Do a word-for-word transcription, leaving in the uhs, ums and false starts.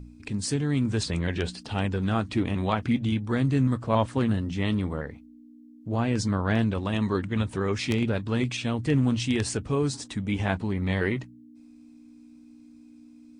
considering the singer just tied a knot to N Y P D Brendan McLaughlin in January. Why is Miranda Lambert gonna throw shade at Blake Shelton when she is supposed to be happily married?